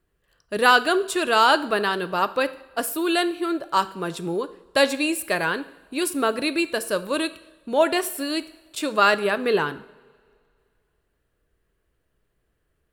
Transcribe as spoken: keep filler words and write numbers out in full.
راگم چھُ راگ بناونہٕ باپتھ اصوٗلن ہُنٛد اکھ مجموعہ تجویز کران یُس مغربی تصوُرٕک موڈس سۭتۍ چھُ واریاہ مِلان۔